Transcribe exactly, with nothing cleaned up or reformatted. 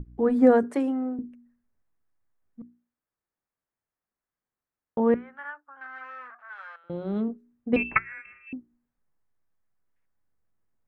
อุ๊ยเยอะจริงอุ๊ยน่าฟังอืมดี